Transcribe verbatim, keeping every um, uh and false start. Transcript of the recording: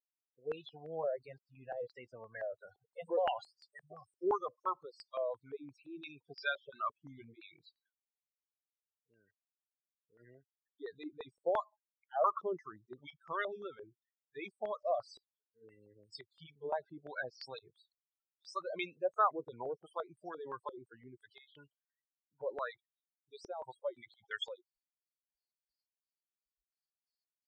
waged war against the United States of America and for, lost. For the purpose of maintaining possession of human beings. Mm-hmm. Yeah, they, they fought our country that we currently live in. They fought us mm-hmm. to keep black people as slaves. So, I mean, that's not what the North was fighting for. They were fighting for unification. But, like, the South was fighting to keep their slaves.